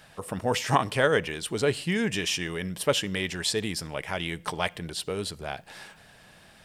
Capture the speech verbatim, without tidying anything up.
from horse-drawn carriages was a huge issue in especially major cities, and like how do you collect and dispose of that?